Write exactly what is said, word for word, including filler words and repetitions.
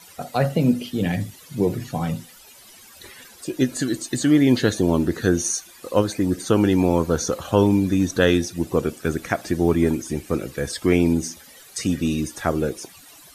I think, you know, we'll be fine. So it's, it's, it's a really interesting one because obviously with so many more of us at home these days, we've got a, there's a captive audience in front of their screens, T Vs, tablets.